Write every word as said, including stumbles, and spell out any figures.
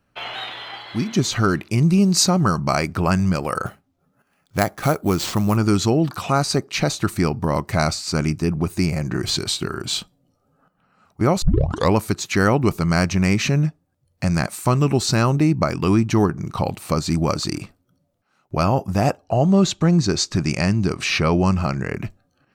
We just heard Indian Summer by Glenn Miller. That cut was from one of those old classic Chesterfield broadcasts that he did with the Andrews Sisters. We also heard Ella Fitzgerald with Imagination, and that fun little soundie by Louis Jordan called Fuzzy Wuzzy. Well, that almost brings us to the end of Show one hundred.